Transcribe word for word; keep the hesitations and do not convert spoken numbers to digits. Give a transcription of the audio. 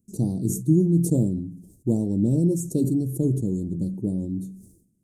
car is doing a turn while a man is taking a photo in the background.